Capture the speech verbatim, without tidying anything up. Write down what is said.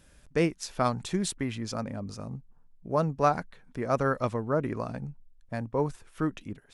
Bates found two species on the Amazon, one black, the other of a ruddy line, and both fruit eaters.